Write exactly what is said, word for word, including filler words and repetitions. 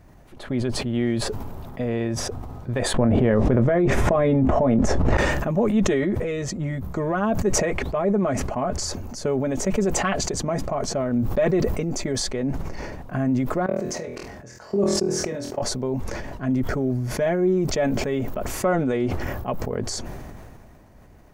tweezer to use is this one here with a very fine point. And what you do is you grab the tick by the mouth parts. So when the tick is attached, its mouth parts are embedded into your skin, and you grab the tick as close to the skin as possible and you pull very gently but firmly upwards.